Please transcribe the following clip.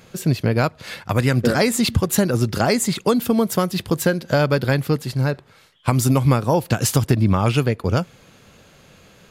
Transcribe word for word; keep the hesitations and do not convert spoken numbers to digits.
nicht mehr gehabt, aber die haben dreißig Prozent, also dreißig und fünfundzwanzig Prozent äh, bei dreiundvierzig Komma fünf haben sie nochmal rauf. Da ist doch denn die Marge weg, oder?